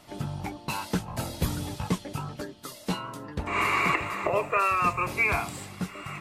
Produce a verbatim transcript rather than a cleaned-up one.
Oka, prosiga.